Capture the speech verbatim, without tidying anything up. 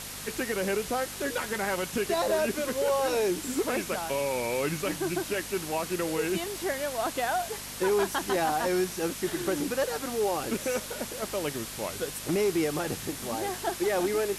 a ticket ahead of time, they're not gonna have a ticket that for you. was! Somebody's like, oh, and he's like dejected walking away. Did you see him turn and walk out? It was, yeah, it was, it was super depressing, but that happened once. I felt like it was twice. But maybe it might have been twice. But yeah, we run into